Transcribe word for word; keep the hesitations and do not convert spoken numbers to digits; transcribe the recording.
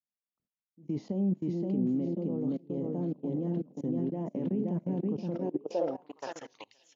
Design thinking metodologietan oinarritzen dira herritarrak oso aplikatzetik.